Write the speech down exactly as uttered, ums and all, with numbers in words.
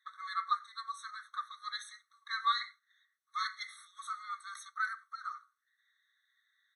na primeira partida você vai ficar favorecido porque vai, vai ter força, vamos dizer assim, para recuperar.